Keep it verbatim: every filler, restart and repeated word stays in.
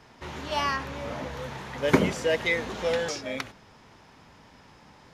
Yeah. Then you second, third, me.